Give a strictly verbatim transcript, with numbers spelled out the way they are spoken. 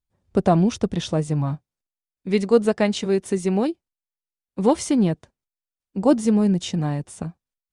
Потому что пришла зима. Ведь год заканчивается зимой? Вовсе нет. Год зимой начинается.